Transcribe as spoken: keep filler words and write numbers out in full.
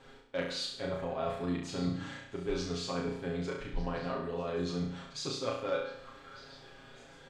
ex-N F L athletes and the business side of things that people might not realize, and just the stuff that